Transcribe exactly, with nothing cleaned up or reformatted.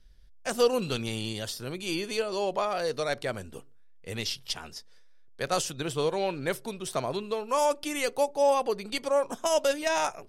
Εθωρούν τον οι αστυνομικοί ήδη, εδώ πάει, τώρα έπιαμε τον. Εν έχει chance. Πετάσουν μες στον δρόμο, νεύκουν τους, σταματούν τον. Ω κύριε Κόκο από την Κύπρο, ω παιδιά,